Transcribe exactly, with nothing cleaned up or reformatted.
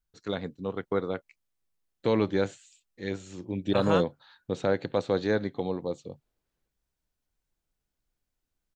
es que la gente no recuerda que todos los días es un día Ajá. nuevo. No sabe qué pasó ayer ni cómo lo pasó.